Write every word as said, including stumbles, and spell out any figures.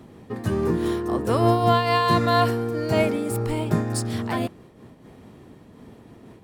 Although I am a lady's page, I